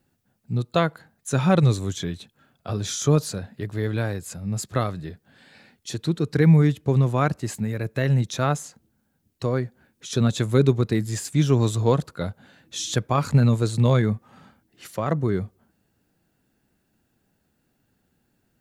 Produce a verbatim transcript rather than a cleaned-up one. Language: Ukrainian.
Ну так, це гарно звучить. Але що це, як виявляється, насправді? Чи тут отримують повновартісний ретельний час? Той, що наче видобутий зі свіжого згортка, ще пахне новизною й фарбою?